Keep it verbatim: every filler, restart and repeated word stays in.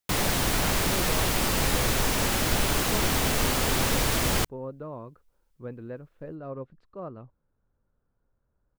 Poor dog, when the letter fell out of its collar.